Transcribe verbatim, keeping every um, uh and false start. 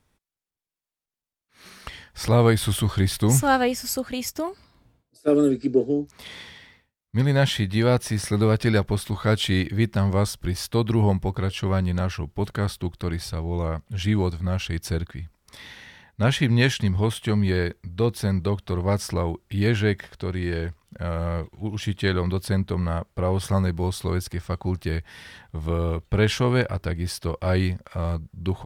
Sláva Isusu Christu. Sláva Isusu Christu. Sláva na veky Bohu. Milí naši diváci, sledovatelia, poslucháči, vítam vás pri sto druhom pokračovaní nášho podcastu, ktorý sa volá Život v našej cerkvi. Naším dnešným hosťom je docent doktor Václav Ježek, ktorý je uh, učiteľom, docentom na Pravoslavnej bohosloveckej fakulte v Prešove a takisto aj uh, duch,